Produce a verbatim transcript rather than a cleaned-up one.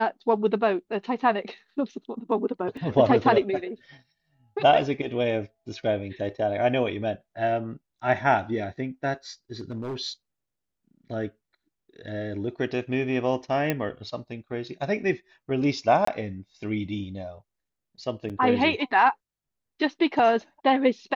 that one with the boat, the Titanic. Not the one with the boat, the Titanic movie. That is a good way of describing Titanic. I know what you meant. Um, I have, yeah. I think that's, is it the most like uh, lucrative movie of all time or, or something crazy? I think they've released that in three D now. Something I crazy. hated that just because there is